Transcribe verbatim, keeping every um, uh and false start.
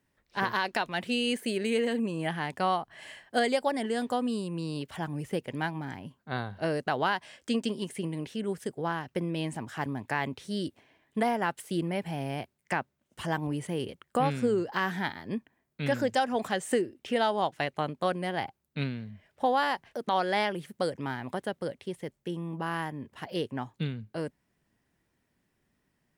อ่ากลับมาที่ซีรีส์เรื่องนี้นะคะก็เออเรียกว่าในเรื่องก็มีมีพลังวิเศษกันมากมายเออแต่ว่าจริงๆอีกสิ่งนึงที่รู้สึกว่าเป็นเมนสำคัญเหมือนกันที่ได้รับซีนไม่แพ้กับพลังวิเศษก็คืออาหารก็คือเจ้าทงคัตสึที่เราบอกไปตอนต้นนี่แหละเพราะว่าตอนแรกที่เปิดมามันก็จะเปิดที่เซตติ้งบ้านพระเอกเนาะเออ